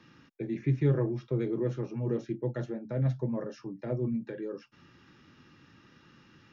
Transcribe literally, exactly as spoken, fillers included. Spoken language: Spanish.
Edificio robusto de gruesos muros y pocas ventanas como resultado un interior oscuro.